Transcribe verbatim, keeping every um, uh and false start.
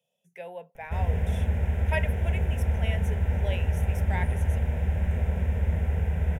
go about kind of putting these plans in place, these practices in